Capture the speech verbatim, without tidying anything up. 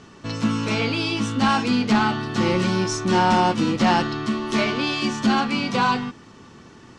Feliz Navidad, Feliz Navidad, Feliz Navidad.